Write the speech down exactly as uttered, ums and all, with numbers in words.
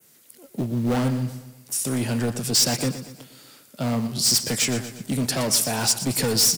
one three hundredth of a second. Um, this is this picture. You can tell it's fast because